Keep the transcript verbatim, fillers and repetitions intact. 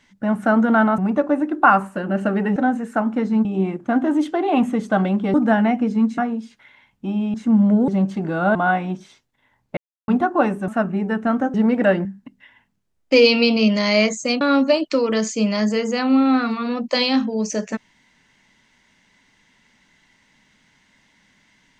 Pensando na nossa muita coisa que passa nessa vida de transição que a gente tantas experiências também que muda, né, que a gente faz e a gente muda, a gente ganha, mas muita coisa, essa vida tanta de imigrante. Sim, menina, é sempre uma aventura, assim, né? Às vezes é uma, uma montanha russa